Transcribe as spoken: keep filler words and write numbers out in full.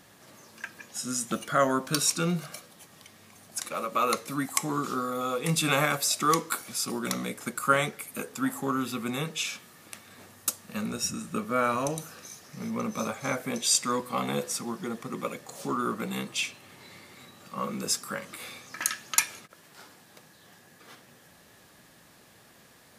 This is the power piston. It's got about a three quarter uh, inch and a half stroke, so we're going to make the crank at three quarters of an inch. And this is the valve. We want about a half inch stroke on it, so we're going to put about a quarter of an inch on this crank.